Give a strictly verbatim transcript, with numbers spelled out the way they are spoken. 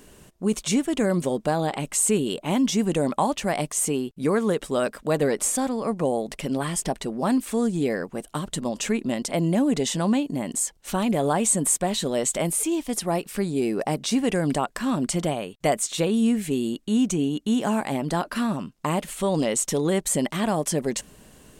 With Juvederm Volbella X C and Juvederm Ultra X C, your lip look, whether it's subtle or bold, can last up to one full year with optimal treatment and no additional maintenance. Find a licensed specialist and see if it's right for you at Juvederm dot com today. That's J U V E D E R M dot com. Add fullness to lips in adults over